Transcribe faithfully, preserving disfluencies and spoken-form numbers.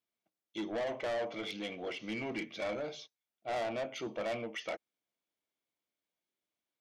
Igual que altres llengües minoritzades, ha anat superant obstacles.